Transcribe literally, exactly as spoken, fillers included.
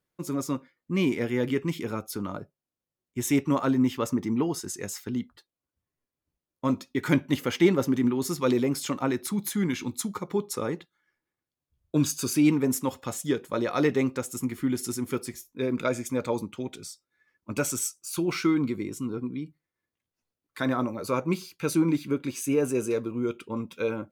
Und so, nee, er reagiert nicht irrational. Ihr seht nur alle nicht, was mit ihm los ist. Er ist verliebt. Und ihr könnt nicht verstehen, was mit ihm los ist, weil ihr längst schon alle zu zynisch und zu kaputt seid, um es zu sehen, wenn es noch passiert. Weil ihr alle denkt, dass das ein Gefühl ist, das im, vierzigsten, äh, im dreißigsten Jahrtausend tot ist. Und das ist so schön gewesen irgendwie. Keine Ahnung. Also hat mich persönlich wirklich sehr, sehr, sehr berührt. Und äh,